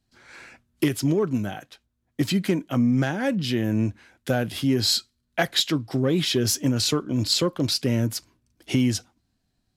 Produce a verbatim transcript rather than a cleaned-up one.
It's more than that. If you can imagine that he is extra gracious in a certain circumstance, he's